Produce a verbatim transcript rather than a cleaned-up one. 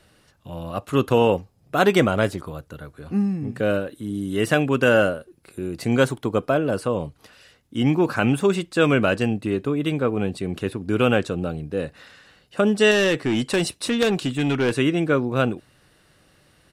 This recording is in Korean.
어, 앞으로 더 빠르게 많아질 것 같더라고요. 음. 그러니까 이 예상보다 그 증가 속도가 빨라서 인구 감소 시점을 맞은 뒤에도 일 인 가구는 지금 계속 늘어날 전망인데 현재 그 이천십칠 년 기준으로 해서 일 인 가구가 한